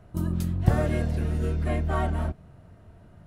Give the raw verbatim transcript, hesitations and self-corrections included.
Heard it through the grapevine.